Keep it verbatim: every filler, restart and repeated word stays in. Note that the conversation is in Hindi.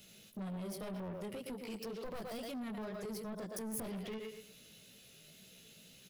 मैंने इस बार बर्थडे पे, क्योंकि तुझको पता है कि मैं बर्थडे बहुत अच्छे से सेलिब्रेट